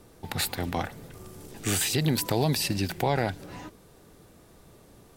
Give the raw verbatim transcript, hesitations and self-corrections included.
Пустой бар. За соседним столом сидит пара